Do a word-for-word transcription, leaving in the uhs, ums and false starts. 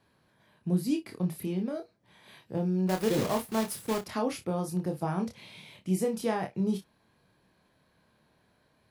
Musik und Filme, ähm, da wird genau. oftmals vor Tauschbörsen gewarnt. Die sind ja nicht